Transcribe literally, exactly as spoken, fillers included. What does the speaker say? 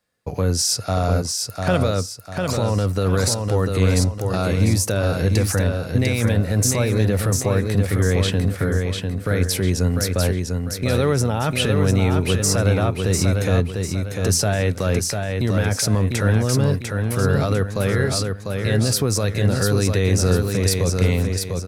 was uh, was kind of a kind of clone of the Risk board game. Uh, used a, a different name and, and slightly different board configuration for rights reasons. But you know, there was an option when you would set it up that you could decide like your maximum turn limit for other players. And this was like in the early days of Facebook games.